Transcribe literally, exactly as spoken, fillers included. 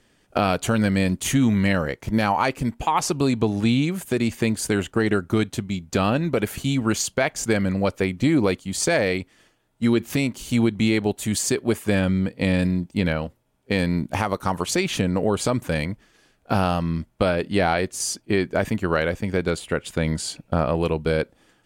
uh, turn them in to Merrick. Now, I can possibly believe that he thinks there's greater good to be done, but if he respects them and what they do, like you say, you would think he would be able to sit with them and, you know, and have a conversation or something. Um, but yeah, it's, it, I think you're right. I think that does stretch things uh, a little bit.